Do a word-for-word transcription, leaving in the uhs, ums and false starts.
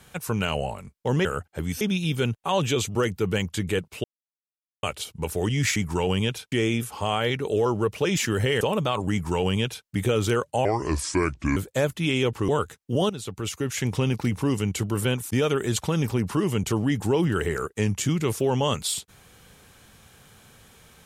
from now on. Or maybe have you maybe even, I'll just break the bank to get pl- But before you she growing it, shave, hide, or replace your hair, thought about regrowing it? Because there are effective F D A-approved work. One is a prescription clinically proven to prevent, the other is clinically proven to regrow your hair in two to four months.